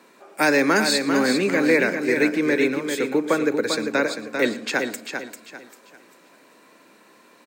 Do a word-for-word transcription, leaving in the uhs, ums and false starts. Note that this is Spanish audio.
Además, Además Noemí Galera, Galera y Ricky Merino, Merino se ocupan de presentar, presentar el chat. El chat.